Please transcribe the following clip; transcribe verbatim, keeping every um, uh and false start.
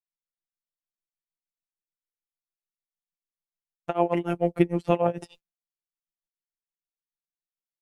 لا والله ممكن يوصلوا عادي.